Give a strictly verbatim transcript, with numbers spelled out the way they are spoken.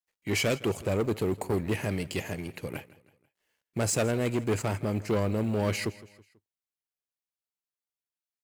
یا شاید دخترها به طور کلی همگی همینطوره. مثلا اگه بفهمم جوانا موهاش رو